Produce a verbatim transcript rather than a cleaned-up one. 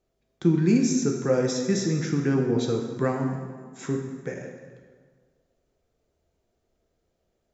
To Lee's surprise, his intruder was a brown fruit bat.